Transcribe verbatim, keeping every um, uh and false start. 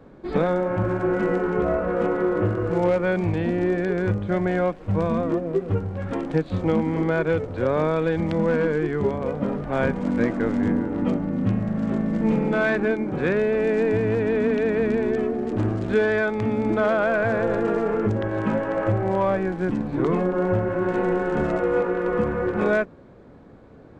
Whether near to me or far, it's no matter, darling, where you are, I think of you night and day, day and night. Why is it so that